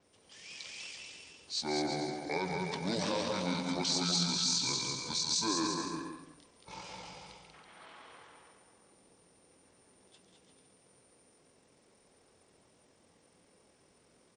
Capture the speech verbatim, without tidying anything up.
So, I'm real happy with what's this, this is it.